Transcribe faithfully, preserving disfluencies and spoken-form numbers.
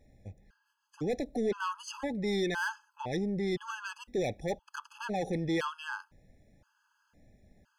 ถือว่าตระกูลเราโชคดีนะขอยินดีด้วยเลยที่ตรวจพบกับเราคนเดียวเนี่ย